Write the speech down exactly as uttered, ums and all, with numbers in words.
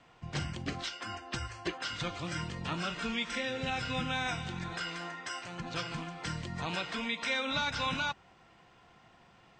যখন আমার তুমি কেউ লাগো না, যখন আমার তুমি কেউ লাগো না।